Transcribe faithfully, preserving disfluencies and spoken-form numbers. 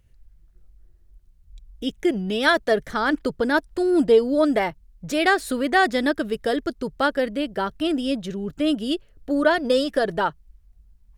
इक नेहा तरखान तुप्पना धूं देऊ होंदा ऐ जेह्ड़ा सुविधाजनक विकल्प तुप्पा करदे गाह्कें दियें जरूरतें गी पूरा नेईं करदा।